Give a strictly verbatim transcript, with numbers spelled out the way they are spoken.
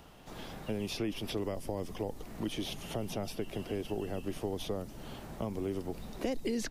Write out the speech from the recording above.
and then he sleeps until about five o'clock, which is fantastic compared to what we had before, so unbelievable. That is